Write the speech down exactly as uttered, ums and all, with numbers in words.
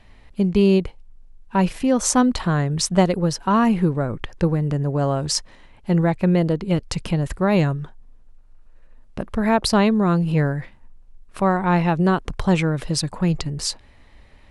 Indeed, I feel sometimes that it was I who wrote The Wind in the Willows and recommended it to Kenneth Grahame. But perhaps I am wrong here, for I have not the pleasure of his acquaintance.